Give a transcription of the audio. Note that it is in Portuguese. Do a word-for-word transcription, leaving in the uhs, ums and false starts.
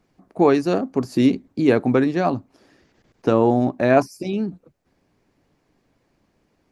coisa por si e é com berinjela. Então, é assim.